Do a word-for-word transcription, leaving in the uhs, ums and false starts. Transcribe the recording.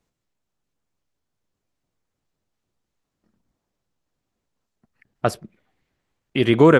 As- il rigore